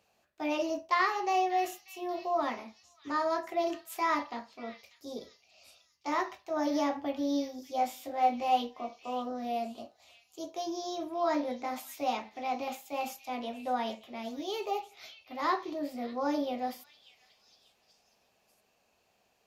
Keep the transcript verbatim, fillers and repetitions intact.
Прилітає найвищі гори, мала крильцята прудкі. Так твоя мрія свинейко полине, тільки їй волю даси, принесе з чарівної країни краплю живої роси.